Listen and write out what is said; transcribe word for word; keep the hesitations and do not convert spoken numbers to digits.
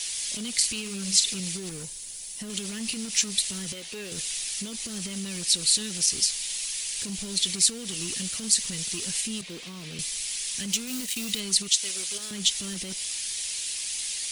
Inexperienced in war, held a rank in the troops by their birth, not by their merits or services, composed a disorderly and consequently a feeble army, and during the few days which they were obliged by their